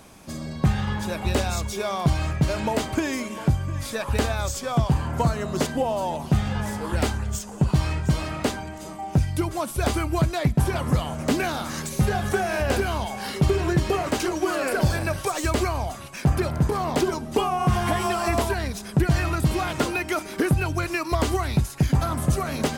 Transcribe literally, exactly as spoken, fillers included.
Check it out, y'all. M O P. Check it out, y'all. Volume Squad. The one seven one eight terror. Nine seven. Dawn. Billy Berkowitz. Turning the fire on. The bomb. The bomb. Ain't nothing changed. The illest platinum nigga is nowhere near my range. I'm strange.